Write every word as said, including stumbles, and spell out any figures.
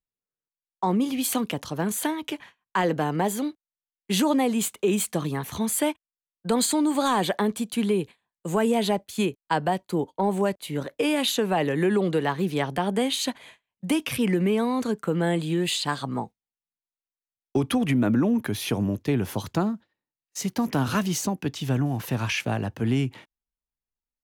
En mille huit cent quatre-vingt-cinq, Albin Mazon, journaliste et historien français, dans son ouvrage intitulé « Voyage à pied, à bateau, en voiture et à cheval le long de la rivière d'Ardèche », décrit le méandre comme un lieu charmant. Autour du mamelon que surmontait le Fortin, s'étend un ravissant petit vallon en fer à cheval appelé